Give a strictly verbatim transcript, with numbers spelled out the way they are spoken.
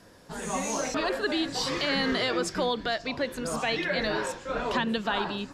We went to the beach and it was cold, but we played some Spike and it was kind of vibey.